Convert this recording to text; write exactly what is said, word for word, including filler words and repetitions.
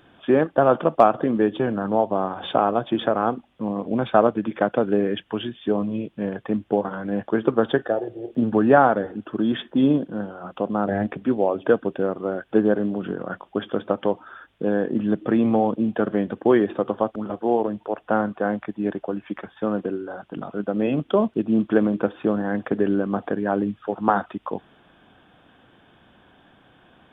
Sì, dall'altra parte invece nella nuova sala ci sarà uh, una sala dedicata alle esposizioni eh, temporanee, questo per cercare di invogliare i turisti eh, a tornare anche più volte a poter eh, vedere il museo. Ecco, questo è stato eh, il primo intervento. Poi è stato fatto un lavoro importante anche di riqualificazione del, dell'arredamento e di implementazione anche del materiale informatico.